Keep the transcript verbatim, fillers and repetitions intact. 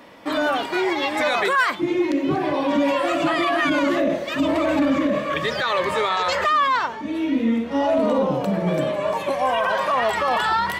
这个比已经到了，不是吗？已经到了。哦，好棒好棒！